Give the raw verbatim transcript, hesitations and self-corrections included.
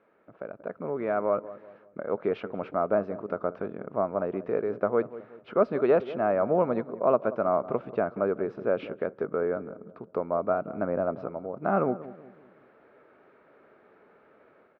a fejlett technológiával, oké, okay, és akkor most már a benzinkutakat, hogy van, van egy retail rész, de hogy csak azt mondjuk, hogy ezt csinálja a MOL, mondjuk alapvetően a profitjának a nagyobb rész az első kettőből jön, tudtommal, bár nem én elemzem a MOL-t nálunk.